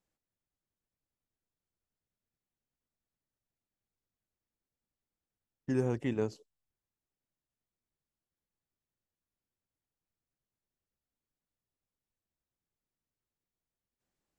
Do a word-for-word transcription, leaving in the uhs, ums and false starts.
Y las alquilas.